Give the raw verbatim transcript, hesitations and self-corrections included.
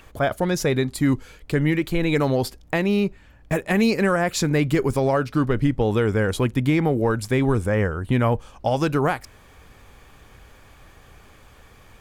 platform is Satan to communicating in almost any at any interaction they get with a large group of people. They're there. So like the Game Awards, they were there, you know, all the directs.